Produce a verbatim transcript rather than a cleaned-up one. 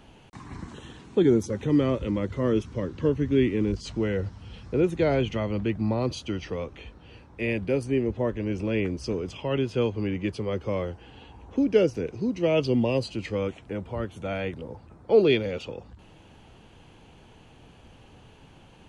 Look at this, I come out and my car is parked perfectly in its square. And this guy is driving a big monster truck and doesn't even park in his lane. So it's hard as hell for me to get to my car. Who does that? Who drives a monster truck and parks diagonal? Only an asshole.